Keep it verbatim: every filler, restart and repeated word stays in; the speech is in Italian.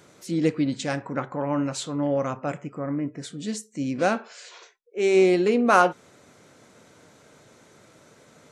stile, quindi c'è anche una colonna sonora particolarmente suggestiva e le immagini